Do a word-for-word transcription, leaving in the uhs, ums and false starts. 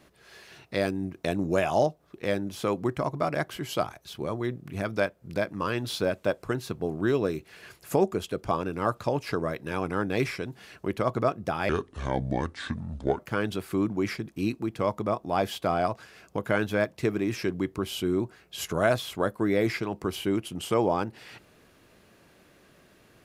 and and well. And so we're talking about exercise. Well, we have that, that mindset, that principle really focused upon in our culture right now, in our nation. We talk about diet, how much and what kinds of food we should eat. We talk about lifestyle, what kinds of activities should we pursue, stress, recreational pursuits, and so on.